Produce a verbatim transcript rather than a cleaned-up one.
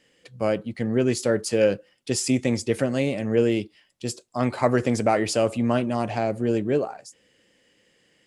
but you can really start to just see things differently and really just uncover things about yourself you might not have really realized.